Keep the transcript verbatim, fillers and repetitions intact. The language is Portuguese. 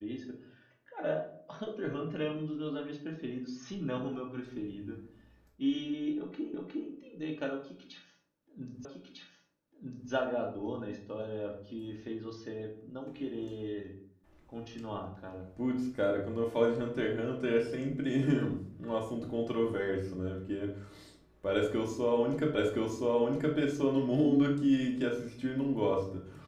isso. Cara, Hunter x Hunter é um dos meus animes preferidos, se não o meu preferido. E eu, que, eu queria entender, cara, o que que te, o que que te desagradou na história que fez você não querer continuar, cara? Putz, cara, quando eu falo de Hunter x Hunter é sempre um assunto controverso, né? Porque parece que eu sou a única, parece que eu sou a única pessoa no mundo que, que assistiu e não gosta.